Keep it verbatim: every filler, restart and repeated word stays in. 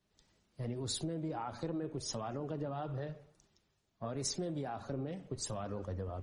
यानी उसमें भी आखिर में कुछ सवालों का जवाब है और इसमें भी आखिर में कुछ सवालों का जवाब